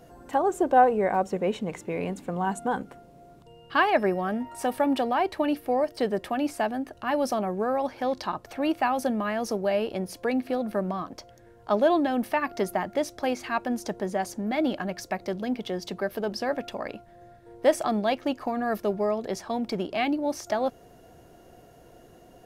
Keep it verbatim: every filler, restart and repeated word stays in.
Tell us about your observation experience from last month. Hi everyone! So from July twenty-fourth to the twenty-seventh, I was on a rural hilltop three thousand miles away in Springfield, Vermont. A little known fact is that this place happens to possess many unexpected linkages to Griffith Observatory. This unlikely corner of the world is home to the annual Stella